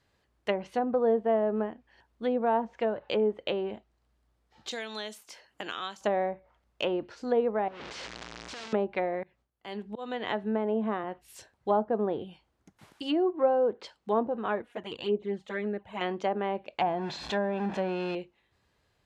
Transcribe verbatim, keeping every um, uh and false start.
their symbolism. Lee Roscoe is a journalist, an author, a playwright, filmmaker, and woman of many hats. Welcome, Lee. You wrote Wampum Art for the Ages during the pandemic and during the